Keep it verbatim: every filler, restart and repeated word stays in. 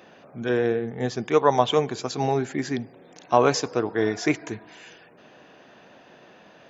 de, en el sentido de programación que se hace muy difícil a veces, pero que existe.